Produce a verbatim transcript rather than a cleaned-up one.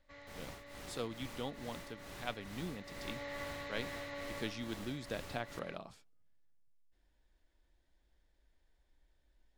You know, so you don't want to have a new entity, right? Because you would lose that tax write-off.